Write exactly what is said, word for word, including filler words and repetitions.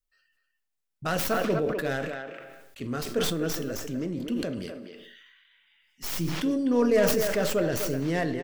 vas a provocar que más personas se lastimen y tú también. Si tú no le haces caso a las señales